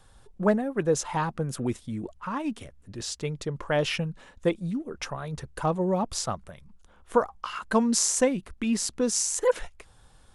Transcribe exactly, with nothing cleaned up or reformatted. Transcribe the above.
Whenever this happens with you, I get the distinct impression that you are trying to cover up something. For Occam's sake, be specific.